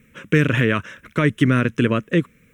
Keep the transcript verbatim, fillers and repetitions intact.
perhe ja kaikki määrittelivät, ei